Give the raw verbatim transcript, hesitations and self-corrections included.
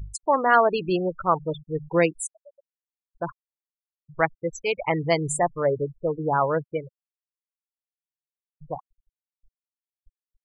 this formality being accomplished with great ceremony. The breakfasted and then separated till the hour of dinner.